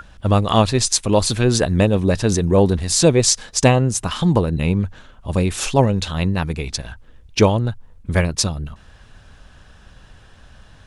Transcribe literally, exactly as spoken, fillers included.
Among artists, philosophers, and men of letters enrolled in his service stands the humbler name of a Florentine navigator, John Verrazzano.